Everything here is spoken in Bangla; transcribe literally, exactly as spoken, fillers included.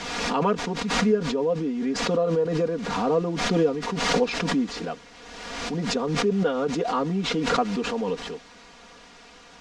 আমার প্রতিক্রিয়ার জবাবে রেস্তোরাঁর ম্যানেজারের ধারালো উত্তরে আমি খুব কষ্ট পেয়েছিলাম। উনি জানতেন না যে আমি সেই খাদ্য সমালোচক।